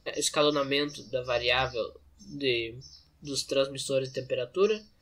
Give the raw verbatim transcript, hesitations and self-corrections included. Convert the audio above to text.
escalonamento da variável de, dos transmissores de temperatura.